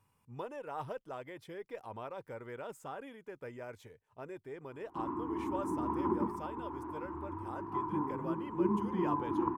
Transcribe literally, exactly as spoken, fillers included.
મને રાહત લાગે છે કે અમારા કરવેરા સારી રીતે તૈયાર છે અને તે મને આત્મવિશ્વાસ સાથે વ્યવસાયના વિસ્તરણ પર ધ્યાન કેન્દ્રિત કરવાની મંજૂરી આપે છે.